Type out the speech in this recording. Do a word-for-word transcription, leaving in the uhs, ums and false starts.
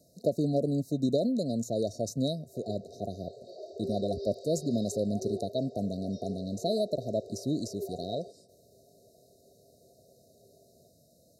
Coffee Morning Fubidan dengan saya hostnya Fuad Harahap. Ini adalah podcast di mana saya menceritakan pandangan-pandangan saya terhadap isu-isu viral